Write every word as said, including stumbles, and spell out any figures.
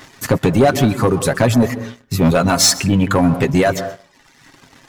Pediatrii i chorób zakaźnych związana z kliniką pediatrii